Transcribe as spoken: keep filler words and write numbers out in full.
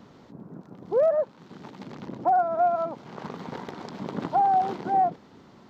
Woo! Oh! Oh, crap!